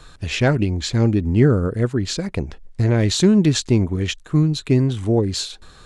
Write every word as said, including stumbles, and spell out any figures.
The shouting sounded nearer every second, and I soon distinguished Coonskin's voice.